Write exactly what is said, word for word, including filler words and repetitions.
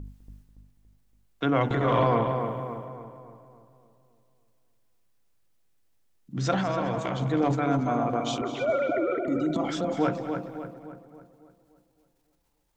طلعوا كده اه. بصراحة اه فعشان كده هو فعلا ما راحش. دي تحفة في وقت.